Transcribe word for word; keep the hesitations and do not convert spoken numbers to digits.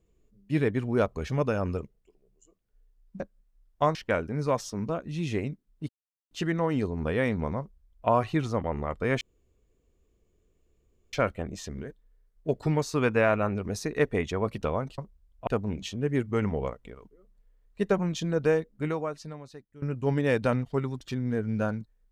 birebir bu yaklaşıma dayandırmak durumumuzu. Hoş geldiniz aslında Zizek'in iki bin on yılında yayınlanan Ahir Zamanlarda Yaşarken isimli okuması ve değerlendirmesi epeyce vakit alan kitabın içinde bir bölüm olarak yer alıyor. Kitabın içinde de global sinema sektörünü domine eden Hollywood filmlerinden